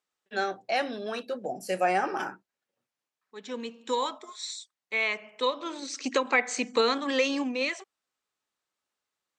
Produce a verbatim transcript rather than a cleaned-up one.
Não, é muito bom, você vai amar. Ô, Dilmi, todos, é, todos os que estão participando leem o mesmo